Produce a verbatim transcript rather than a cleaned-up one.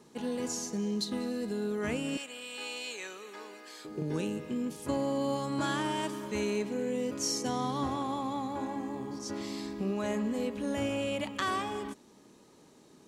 Listen to the radio, waiting for my favorite songs. When they played, I